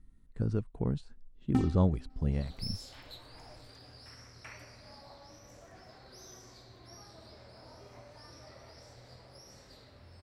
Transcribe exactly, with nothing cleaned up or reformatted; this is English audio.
because of course she was always play acting.